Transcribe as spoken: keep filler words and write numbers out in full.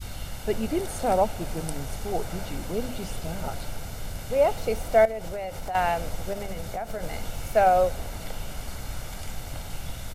But you didn't start off with women in sport, did you? Where did you start? We actually started with um, women in government. So